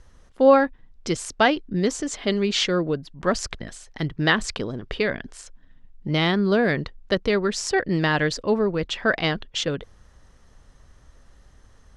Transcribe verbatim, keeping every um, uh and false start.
For, despite Missus Henry Sherwood's brusqueness and masculine appearance, Nan learned that there were certain matters over which her aunt showed